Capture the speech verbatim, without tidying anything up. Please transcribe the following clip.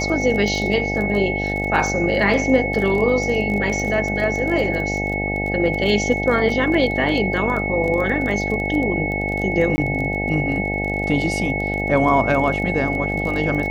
com os investimentos também façam mais metrôs em mais cidades brasileiras. Também tem esse planejamento aí, não agora, mas futuro, entendeu? Uhum, uhum. Entendi, sim. É uma, é uma ótima ideia, um ótimo planejamento